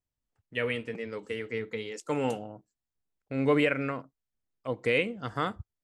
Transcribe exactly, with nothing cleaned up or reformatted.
Ya voy entendiendo, ok, ok, ok. Es como un gobierno, ok, ajá.